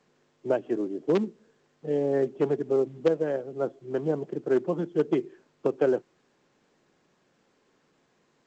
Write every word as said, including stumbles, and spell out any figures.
να χειρουργηθούν ε, και με, την, βέβαια, με μια μικρή προϋπόθεση ότι το τελευταίο